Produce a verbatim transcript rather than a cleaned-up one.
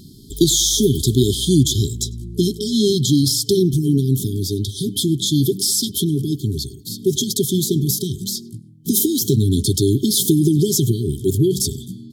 is sure to be a huge hit. The A A G Steam Pro nine thousand helps you achieve exceptional baking results with just a few simple steps. The first thing you need to do is fill the reservoir with water.